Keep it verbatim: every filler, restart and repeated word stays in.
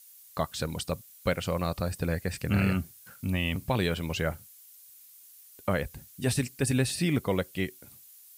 kaksi semmoista persoonaa taistelee keskenään. Mm, ja niin. Paljon semmoisia. Ai et. Ja sitten sille Silkollekin